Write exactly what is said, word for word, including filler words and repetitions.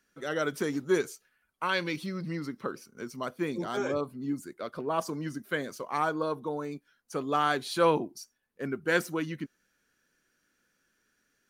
I got to tell you this. I am a huge music person. It's my thing. Okay. I love music, a colossal music fan. So I love going to live shows. And the best way you can